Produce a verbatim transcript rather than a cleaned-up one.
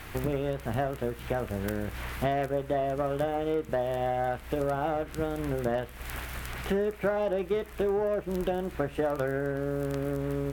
With a helter skelter, every devil and his best to outrun the rest, to try to get to Washington for shelter.